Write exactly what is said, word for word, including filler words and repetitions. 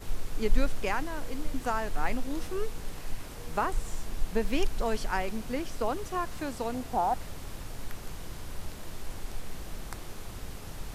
Ihr dürft gerne in den Saal reinrufen. Was bewegt euch eigentlich Sonntag für Sonntag